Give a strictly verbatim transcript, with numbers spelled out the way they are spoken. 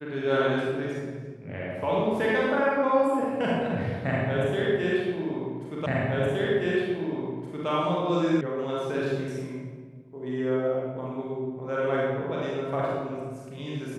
Já, já escutei sim. É, só não sei cantar igual você. Deve ser ter, tipo, escutar, deve ser ter, tipo, escutar uma ou duas vezes em algumas festinhas assim. Eu ia quando, quando era mais novo, ali na faixa dos quinze